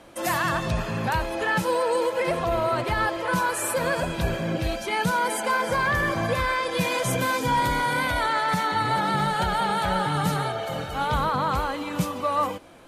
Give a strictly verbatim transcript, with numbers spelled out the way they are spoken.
Как в траву приходят росы, ничего сказать я не смогла. А любовь